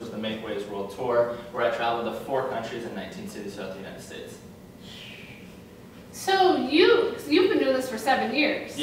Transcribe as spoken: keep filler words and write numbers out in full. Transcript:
The Make Waves World Tour, where I traveled to four countries and nineteen cities throughout the United States. So you, you've been doing this for seven years? Yeah.